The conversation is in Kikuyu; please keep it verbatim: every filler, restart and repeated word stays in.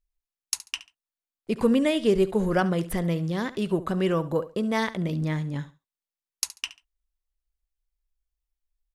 ikumi na igĩrĩ kũhũra maita na inya igũka mĩrongo ĩna na inyanya.